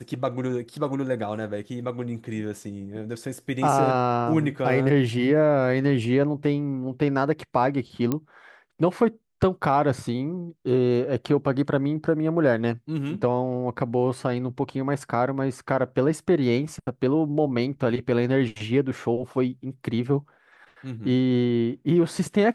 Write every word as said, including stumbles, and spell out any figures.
Que bagulho, que bagulho legal, né, velho? Que bagulho incrível, assim. Deve ser uma experiência A, única, a né? energia, a energia não tem, não tem nada que pague aquilo. Não foi tão caro assim, é, é que eu paguei pra mim e pra minha mulher, né? Uhum. Então acabou saindo um pouquinho mais caro, mas, cara, pela experiência, pelo momento ali, pela energia do show, foi incrível. Uhum. E, e o System